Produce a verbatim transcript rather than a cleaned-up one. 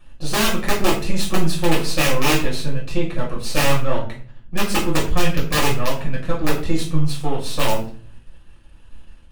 Dissolve a couple of teaspoonsful of saleratus in a teacup of sour milk. Mix it with a pint of buttermilk and a couple of teaspoonsful of salt.